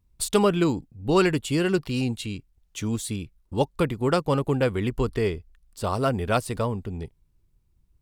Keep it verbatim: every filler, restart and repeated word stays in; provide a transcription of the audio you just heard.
కస్టమర్లు బోలెడు చీరలు తీయించి, చూసి, ఒక్కటి కూడా కొనకుండా వెళ్ళిపోతే చాలా నిరాశగా ఉంటుంది.